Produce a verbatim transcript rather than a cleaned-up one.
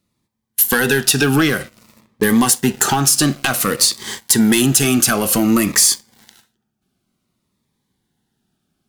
Further to the rear, there must be constant efforts to maintain telephone links.